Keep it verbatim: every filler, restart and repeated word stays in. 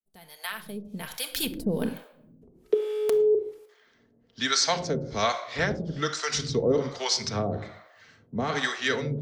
Deine Nachricht nach dem Piepton. Liebes Hochzeitspaar, herzliche Glückwünsche zu eurem großen Tag. Mario hier und